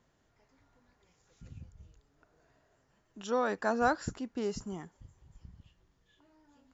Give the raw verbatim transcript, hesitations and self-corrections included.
джой казахские песни